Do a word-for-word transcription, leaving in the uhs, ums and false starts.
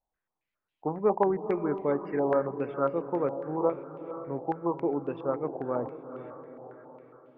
Kuvuga ko witeguye kwakira abantu udashaka ko batura, ni ukuvuga ko udashaka kubakira.